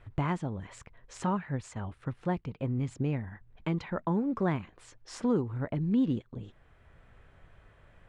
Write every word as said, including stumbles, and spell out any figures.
Basilisk saw herself reflected in this mirror, and her own glance slew her immediately.